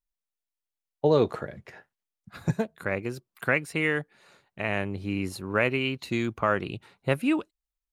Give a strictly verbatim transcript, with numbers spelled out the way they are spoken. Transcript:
Hello, Craig. Craig is Craig's here and he's ready to party. Have you